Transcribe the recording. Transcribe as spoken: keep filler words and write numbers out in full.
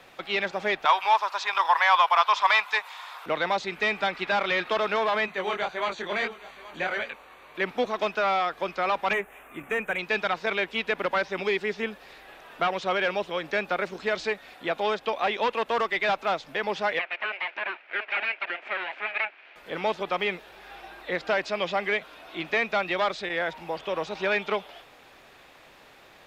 Aquí en esta feta, un mozo está siendo corneado aparatosamente, los demás intentan quitarle el toro, nuevamente vuelve a cebarse con él, le, le empuja contra, contra la pared, intentan, intentan hacerle el quite, pero parece muy difícil. Vamos a ver, el mozo intenta refugiarse y a todo esto hay otro toro que queda atrás. Vemos a... El mozo también está echando sangre, intentan llevarse a estos toros hacia adentro.